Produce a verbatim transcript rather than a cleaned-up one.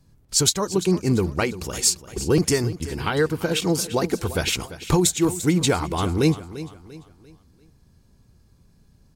So start looking in the right place. With LinkedIn, you can hire professionals like a professional. Post your free job on LinkedIn.